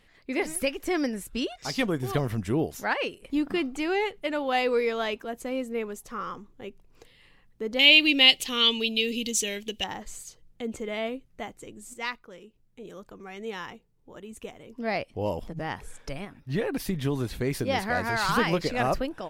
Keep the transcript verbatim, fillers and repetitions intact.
You're going to stick it to him in the speech? I can't believe this is coming from Jules. Right. You could do it in a way where you're like, let's say his name was Tom. Like, the day we met Tom, we knew he deserved the best. And today, that's exactly, and you look him right in the eye, what he's getting. Right. Whoa. The best. Damn. You had to see Jules' face in yeah, this, guys. Her, her She's eyes. Like looking she got up. A twinkle.